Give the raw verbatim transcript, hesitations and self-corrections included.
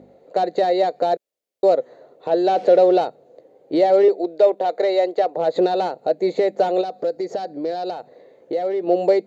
सरकारच्या या कार्यावर हल्ला चढवला। यावेळी उद्धव ठाकरे यांच्या भाषणाला अतिशय चांगला प्रतिसाद मिळाला। यावेळी मुंबईत